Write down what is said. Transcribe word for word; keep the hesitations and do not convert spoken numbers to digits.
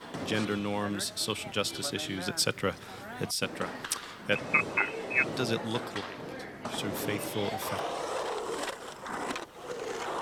gender norms, social justice issues, et cetera, et cetera. What does it look like through faithful effect?